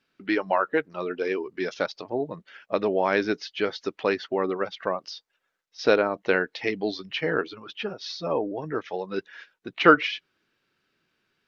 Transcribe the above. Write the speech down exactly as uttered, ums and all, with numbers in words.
would be a market, another day it would be a festival, and otherwise it's just a place where the restaurants set out their tables and chairs. And it was just so wonderful. And the, the church